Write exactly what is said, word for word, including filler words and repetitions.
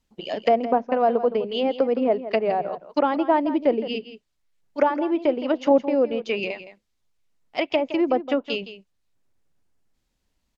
दैनिक भास्कर वालों को देनी है तो मेरी हेल्प कर यार। पुरानी कहानी भी चलेगी, पुरानी भी चलेगी, बस छोटी होनी चाहिए। अरे कैसी भी बच्चों की।